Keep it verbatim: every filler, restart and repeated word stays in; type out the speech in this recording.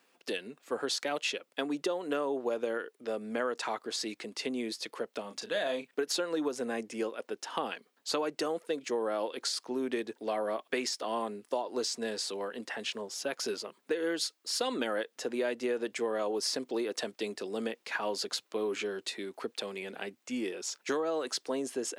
for her scout ship. And we don't know whether the meritocracy continues to Krypton today, but it certainly was an ideal at the time. So I don't think Jor-El excluded Lara based on thoughtlessness or intentional sexism. There's some merit to the idea that Jor-El was simply attempting to limit Cal's exposure to Kryptonian ideas. Jor-El explains this